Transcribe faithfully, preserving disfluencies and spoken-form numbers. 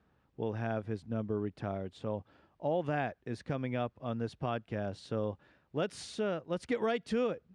will have his number retired. So all that is coming up on this podcast. So let's uh, let's get right to it.